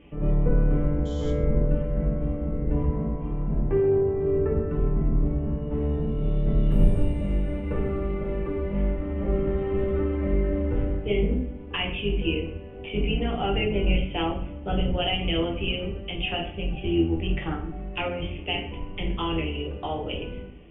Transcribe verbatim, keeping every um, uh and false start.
choose you, to be no other than yourself, loving what I know of you and trusting to you will become. I respect and honor you always.